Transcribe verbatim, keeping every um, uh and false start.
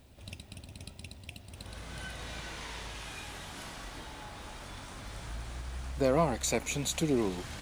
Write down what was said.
There are exceptions to the rule.